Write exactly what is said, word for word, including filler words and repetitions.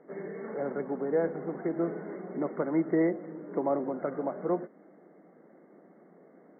El recuperar esos objetos nos permite tomar un contacto más propio.